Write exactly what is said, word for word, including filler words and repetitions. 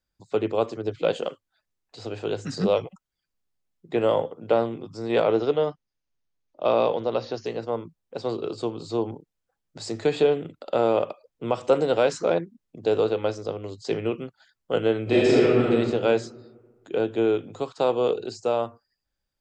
Voll die Bratze mit dem Fleisch an. Das habe ich vergessen zu Mhm. sagen. Genau, dann sind die alle drinne. Äh, und dann lasse ich das Ding erstmal, erstmal so, so ein bisschen köcheln. Äh, mach dann den Reis rein. Der dauert ja meistens einfach nur so zehn Minuten. Und in den zehn Minuten, in denen ich den Reis äh, ge- gekocht habe, ist da